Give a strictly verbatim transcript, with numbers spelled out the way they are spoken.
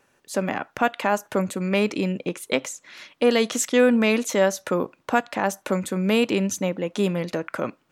som er podcast punktum made in x x, eller I kan skrive en mail til os på podcast punktum made in bindestreg gmail punktum com.